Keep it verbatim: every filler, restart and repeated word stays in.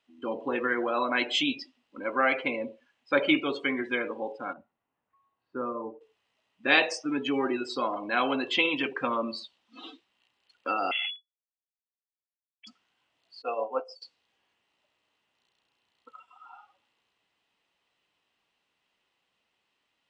don't play very well, and I cheat whenever I can. So I keep those fingers there the whole time. So that's the majority of the song. Now when the change-up comes, uh, so let's,